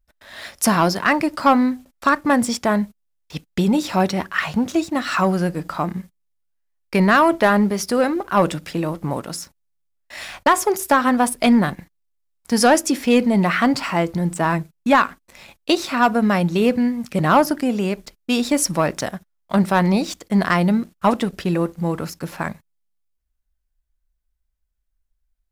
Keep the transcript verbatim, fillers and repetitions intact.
Zu Hause angekommen, fragt man sich dann, wie bin ich heute eigentlich nach Hause gekommen? Genau dann bist du im Autopilot-Modus. Lass uns daran was ändern. Du sollst die Fäden in der Hand halten und sagen, ja, ich habe mein Leben genauso gelebt, wie ich es wollte und war nicht in einem Autopilot-Modus gefangen.